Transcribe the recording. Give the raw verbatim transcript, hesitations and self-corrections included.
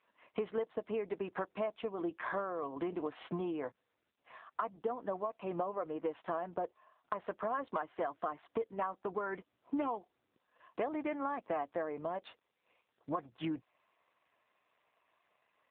His lips appeared to be perpetually curled into a sneer. I don't know what came over me this time, but I surprised myself by spitting out the word, no. Billy didn't like that very much. What did you